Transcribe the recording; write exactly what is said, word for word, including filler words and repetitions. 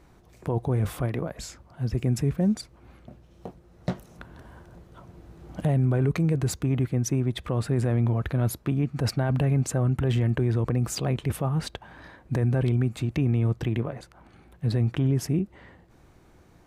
POCO F five device, as you can see, friends. And by looking at the speed, you can see which processor is having what kind of speed. The Snapdragon seven Plus Gen two is opening slightly fast than the Realme G T Neo three device. As you can clearly see,